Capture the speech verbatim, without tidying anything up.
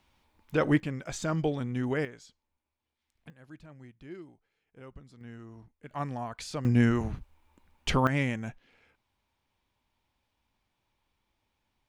that we can assemble in new ways. And every time we do, it opens a new, it unlocks some new terrain